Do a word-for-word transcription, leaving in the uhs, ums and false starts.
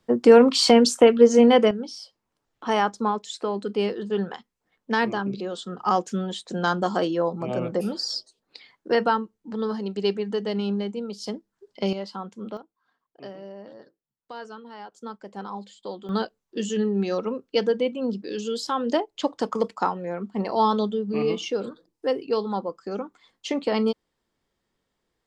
Diyorum ki Şems Tebrizi ne demiş? Hayatım alt üst oldu diye üzülme. Hı Nereden hı. biliyorsun altının üstünden daha iyi olmadığını Evet. demiş. Ve ben bunu hani birebir de deneyimlediğim için e, yaşantımda Hı hı. e, bazen hayatın hakikaten alt üst olduğuna üzülmüyorum. Ya da dediğin gibi üzülsem de çok takılıp kalmıyorum. Hani o an o Hı duyguyu hı. yaşıyorum ve yoluma bakıyorum. Çünkü hani